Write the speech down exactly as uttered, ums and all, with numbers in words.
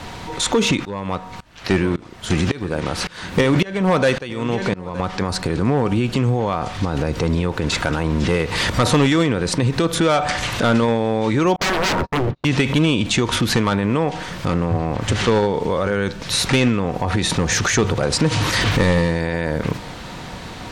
少し上回っている数字でございます。えー、売上の方はだいたいよんおくえん上回ってますけれども、利益の方はまあだいたいにおくえんしかないんで、まあ、その要因はですね、一つはあのヨーロッパ一時的にいちおく数千万円の、あのちょっと我々スペインのオフィスの縮小とかですね、えー